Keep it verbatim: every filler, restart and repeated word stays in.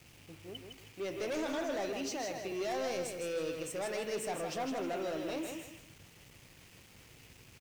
Uh-huh. Bien, ¿tenés a mano la grilla de actividades eh, que se van a ir desarrollando a lo largo del mes?